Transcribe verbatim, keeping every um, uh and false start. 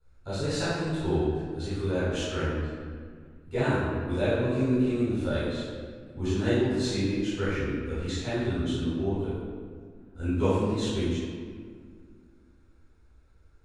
As they sat and talked as if without restraint, Gan, without looking the king in the face, was enabled to see the expression of his countenance in the water, and governed his speech